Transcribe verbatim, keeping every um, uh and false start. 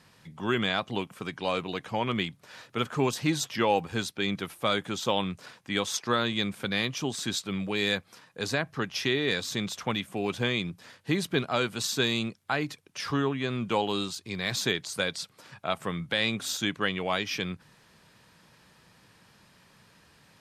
Grim outlook for the global economy. But of course his job has been to focus on the Australian financial system where, as APRA chair since twenty fourteen, he's been overseeing eight trillion dollars in assets. That's uh, from banks, superannuation